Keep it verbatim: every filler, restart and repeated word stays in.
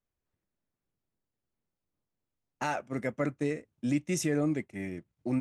Ah, porque aparte, Lit hicieron de que un